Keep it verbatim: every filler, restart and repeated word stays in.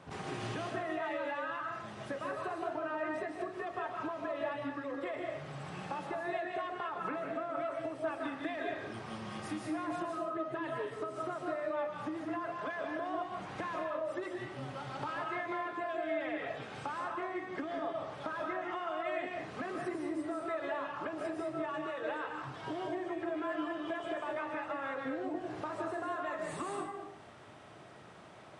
Dans le pays là, ce n'est pas seulement pour la c'est tout le département qui est bloqué. Parce que l'État n'a vraiment responsabilité. Situation de l'hôpital, sans santé, la vie là vraiment chaotique. Pas de matériel, pas de gants, pas de rien. Même si nous sommes là, même si nous sommes là, on vit nous demander nous faire ce bagage avec nous. Parce que c'est pas avec vous.